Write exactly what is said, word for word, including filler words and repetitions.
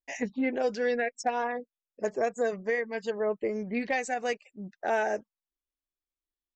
you know, during that time. That's that's a very much a real thing. Do you guys have like uh